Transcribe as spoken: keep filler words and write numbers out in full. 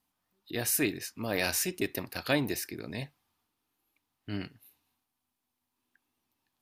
安いです。まあ安いって言っても高いんですけどね。うん。